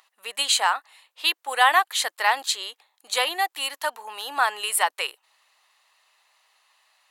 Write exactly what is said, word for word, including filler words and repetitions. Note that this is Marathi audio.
विदिशा ही पुराणाक्षत्रांची जैन तीर्थभूमी मानली जाते.